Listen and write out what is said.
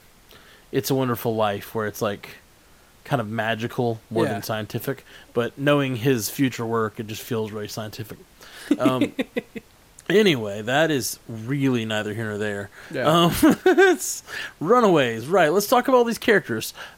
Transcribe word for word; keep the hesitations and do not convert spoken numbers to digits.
It's a Wonderful Life, where it's like kind of magical more yeah. than scientific. But knowing his future work, it just feels really scientific. Um, anyway, that is really neither here nor there. Yeah. Um, it's Runaways, right? Let's talk about all these characters.